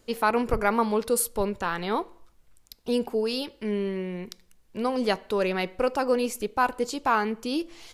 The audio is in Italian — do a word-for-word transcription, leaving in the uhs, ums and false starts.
di fare un programma molto spontaneo in cui mh, non gli attori ma i protagonisti partecipanti